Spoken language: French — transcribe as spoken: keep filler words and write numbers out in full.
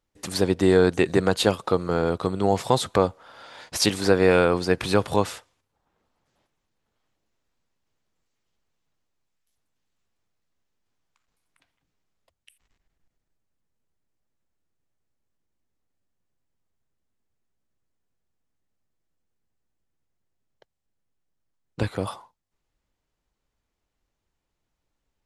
Vous avez des, euh, des, des matières comme, euh, comme nous en France ou pas? Style, vous avez, euh, vous avez plusieurs profs. D'accord.